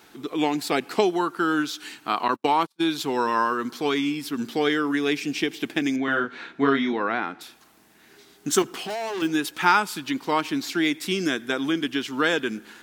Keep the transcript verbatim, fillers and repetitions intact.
alongside coworkers, uh, our bosses, or our employees or employer relationships, depending where, where you are at. And so Paul, in this passage in Colossians three eighteen that, that Linda just read and